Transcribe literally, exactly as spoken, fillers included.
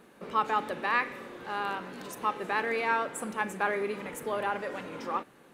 Pop out the back, um, just pop the battery out. Sometimes the battery would even explode out of it when you drop it.